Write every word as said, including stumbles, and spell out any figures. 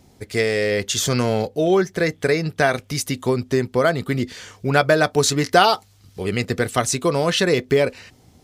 perché ci sono oltre trenta artisti contemporanei, quindi una bella possibilità ovviamente per farsi conoscere e per